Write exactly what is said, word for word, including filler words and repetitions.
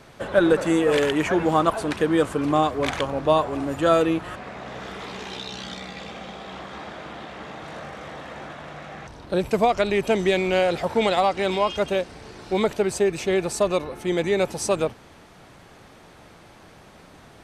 التي يشوبها نقص كبير في الماء والكهرباء والمجاري. الاتفاق اللي تم بين الحكومة العراقية المؤقتة ومكتب السيد الشهيد الصدر في مدينة الصدر